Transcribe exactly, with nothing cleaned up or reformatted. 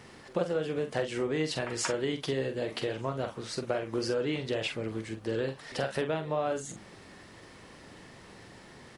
با توجه به تجربه چند ساله‌ای که در کرمان در خصوص برگزاری این جشنواره وجود داره، تقریبا ما از